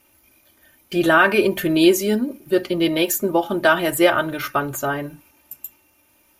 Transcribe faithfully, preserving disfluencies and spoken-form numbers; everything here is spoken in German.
Die Lage in Tunesien wird in den nächsten Wochen daher sehr angespannt sein.